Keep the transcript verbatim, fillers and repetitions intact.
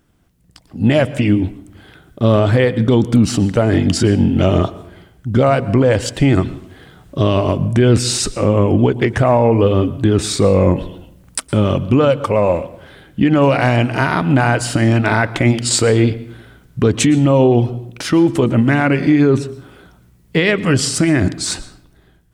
nephew uh, had to go through some things, and uh, God blessed him. Uh, this, uh, what they call uh, this uh, uh, blood clot. You know, and I'm not saying I can't say, but you know, truth of the matter is, ever since